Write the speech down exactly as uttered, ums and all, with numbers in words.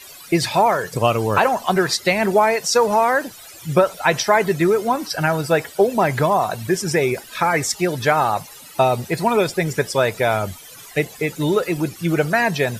is hard. It's a lot of work. I don't understand why it's so hard, but I tried to do it once, and I was like, oh my god, this is a high-skill job. Um, it's one of those things that's like, uh, it, it, it would you would imagine